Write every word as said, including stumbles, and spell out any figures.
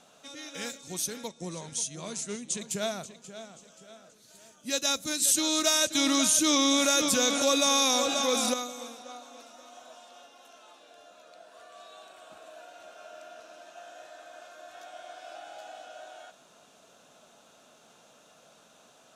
حسین با غلامشی‌هاش ببین چه کرد. یه دفعه صورت رو صورت غلام گذاشت،